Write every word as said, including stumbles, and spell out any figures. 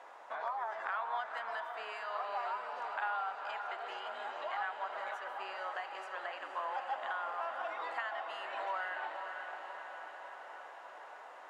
I want them to feel um, empathy, and I want them to feel like it's relatable, um, kind of be more